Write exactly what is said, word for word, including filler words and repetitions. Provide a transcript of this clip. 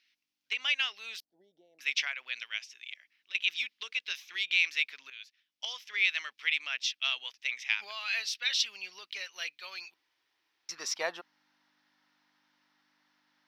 they might not lose three games they try to win the rest of the year. Like, if you look at the three games they could lose, all three of them are pretty much, uh, well, things happen. Well, especially when you look at, like, going to the schedule.